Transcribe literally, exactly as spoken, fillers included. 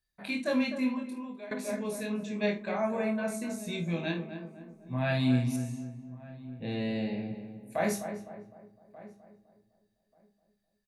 Aqui também tem muito lugar que se você não tiver carro é inacessível, né? Mas é, faz